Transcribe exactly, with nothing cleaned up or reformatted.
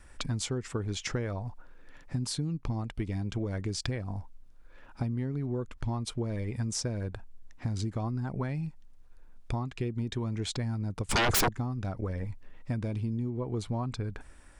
and search for his trail, and soon Pont began to wag his tail. I merely worked Pont's way and said, "Has he gone that way?" Pont gave me to understand that the fox had gone that way, and that he knew what was wanted.